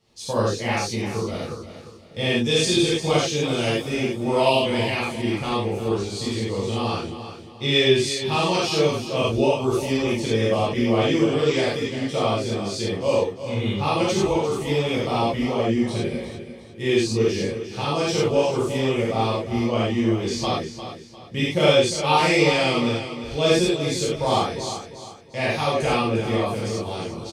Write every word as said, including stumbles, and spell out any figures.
as far as asking for better. And this is a question that I think we're all going to have to be accountable for as the season goes on, is how much of, of what we're feeling today about B Y U, and really I think Utah is in the same boat, mm-hmm. how much of what we're feeling about B Y U today is legit? How much of what we're feeling about B Y U is hype? Because I am pleasantly surprised at how dominant the offensive line was.